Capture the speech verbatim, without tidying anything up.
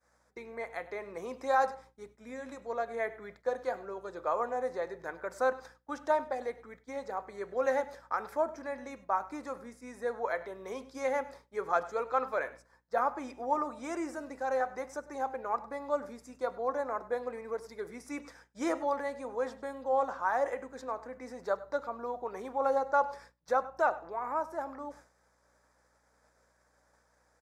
Meeting में attend नहीं थे आज, ये क्लियरली बोला गया है ट्वीट करके। हम लोगों का जो गवर्नर है जयदीप धनखड़ सर कुछ टाइम पहले एक ट्वीट किए हैं जहां पे ये बोले हैं अनफॉर्चुनेटली बाकी जो वीसीज है वो अटेंड नहीं किए हैं ये वर्चुअल कॉन्फ्रेंस, जहां पे वो लोग ये रीजन दिखा रहे हैं। आप देख सकते हैं यहाँ पे नॉर्थ बंगाल वीसी क्या बोल रहे हैं, नॉर्थ बंगाल यूनिवर्सिटी के वीसी ये बोल रहे हैं कि waste Bengal higher education authority से जब तक हम लोगों को नहीं बोला जाता, जब तक वहां से हम लोग